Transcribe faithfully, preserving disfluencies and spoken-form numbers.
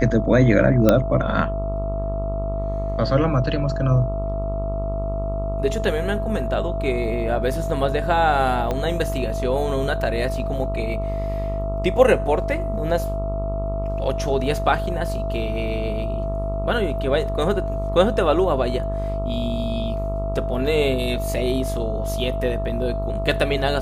que te pueda llegar a ayudar para pasar la materia más que nada. De hecho, también me han comentado que a veces nomás deja una investigación o una tarea así como que tipo reporte, unas ocho o diez páginas, y que bueno, y que vaya, con, eso te, con eso te evalúa, vaya, y te pone seis o siete, depende de con qué también hagas